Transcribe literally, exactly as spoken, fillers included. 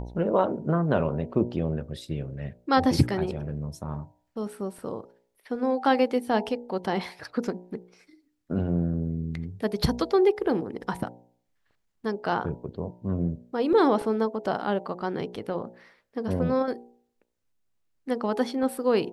それはなんだろうね。空気読んでほしいよね。まあ確かに。オフィスカジュアルのさ。そうそうそう。そのおかげでさ、結構大変なことにね。うーん。だってチャット飛んでくるもんね、朝。なんか、どういうこと？うん。まあ今はそんなことあるかわかんないけど、なんかその、うん、なんか私のすごい